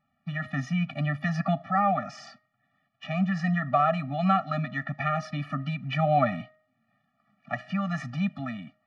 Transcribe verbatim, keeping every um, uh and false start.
your physique and your physical prowess. Changes in your body will not limit your capacity for deep joy. I feel this deeply.